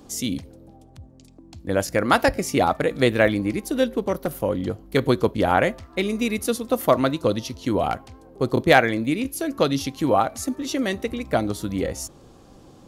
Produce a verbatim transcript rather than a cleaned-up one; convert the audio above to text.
Sì. Nella schermata che si apre vedrai l'indirizzo del tuo portafoglio, che puoi copiare, e l'indirizzo sotto forma di codice Q R. Puoi copiare l'indirizzo e il codice Q R semplicemente cliccando su di esso.